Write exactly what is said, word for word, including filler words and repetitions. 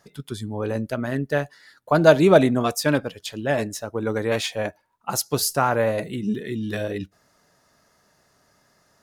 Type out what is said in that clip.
tutto si muove lentamente, quando arriva l'innovazione per eccellenza, quello che riesce a spostare il, il, il